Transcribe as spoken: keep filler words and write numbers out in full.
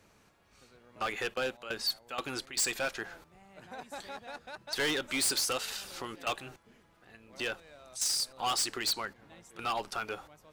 not get hit by it, but Falcon is pretty safe after. It's very abusive stuff from Falcon, and yeah, it's honestly pretty smart, but not all the time though.